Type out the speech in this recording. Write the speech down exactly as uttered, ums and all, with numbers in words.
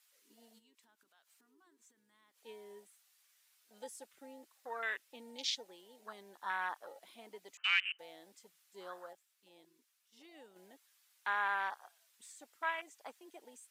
you talk about for months, and that is the Supreme Court initially, when uh, handed the travel ban to deal with in June, uh, surprised, I think, at least